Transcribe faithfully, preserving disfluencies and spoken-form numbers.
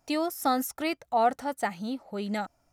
त्यो संस्कृत अर्थ चाहिँ होइन।